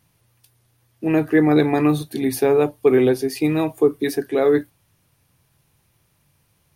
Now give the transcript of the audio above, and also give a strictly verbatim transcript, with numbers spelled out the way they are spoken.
Una crema de manos utilizada por el asesino fue pieza clave.